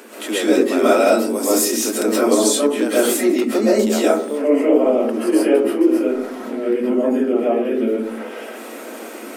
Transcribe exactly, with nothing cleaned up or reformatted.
Tu es dit malade, voici cette intervention du Père Philippe Meikia. Bonjour à tous et à toutes. On va lui demander de parler de